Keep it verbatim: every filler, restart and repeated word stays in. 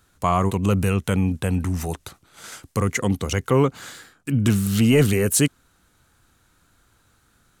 páru tohle byl ten, ten důvod, proč on to řekl. Dvě věci.